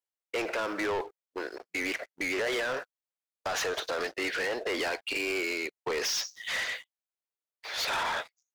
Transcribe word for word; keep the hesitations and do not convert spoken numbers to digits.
En cambio, vivir, vivir allá va a ser totalmente diferente, ya que pues, o sea,